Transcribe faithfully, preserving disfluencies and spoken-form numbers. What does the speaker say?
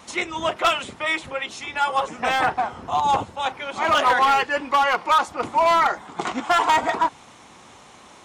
Seen the look on his face when he seen I wasn't there. Oh fuck, it was I don't know why I didn't buy a bus before.